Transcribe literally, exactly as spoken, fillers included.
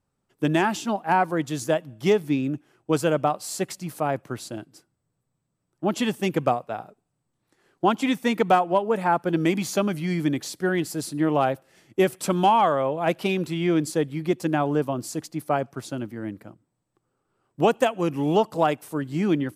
The national average is that giving was at about sixty-five percent. I want you to think about that. I want you to think about what would happen, and maybe some of you even experienced this in your life, if tomorrow I came to you and said, you get to now live on sixty-five percent of your income. What that would look like for you and your